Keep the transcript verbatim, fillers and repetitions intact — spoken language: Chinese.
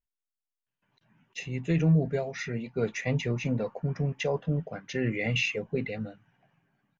其最终目标是一个全球性的空中交通管制员协会联盟。